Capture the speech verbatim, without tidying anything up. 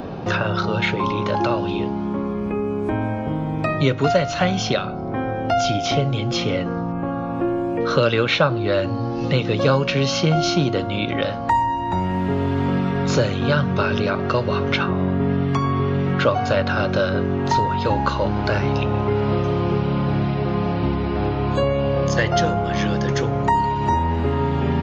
看河水里的倒影，也不再猜想几千年前河流上缘那个腰肢纤细的女人怎样把两个王朝装在她的左右口袋里。在这么热的中午，